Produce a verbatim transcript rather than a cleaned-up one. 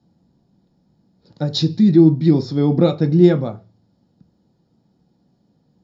а четыре убил своего брата глеба